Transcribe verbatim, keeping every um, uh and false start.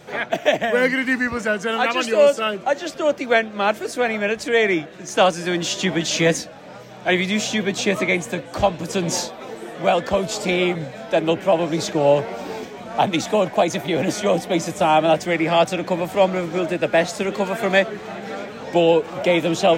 We're going to do people's heads in and I I'm on your thought, side. I just thought they went mad for twenty minutes, really. It started doing stupid shit. And if you do stupid shit against a competent, well-coached team, then they'll probably score. And they scored quite a few in a short space of time, and that's really hard to recover from. Liverpool did their best to recover from it, but gave themselves